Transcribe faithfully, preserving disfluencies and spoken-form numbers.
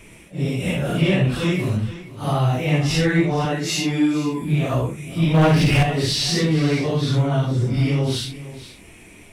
again in Cleveland. Uh, and Terry wanted to, you know, he wanted to kind of simulate what was going on with the Beatles.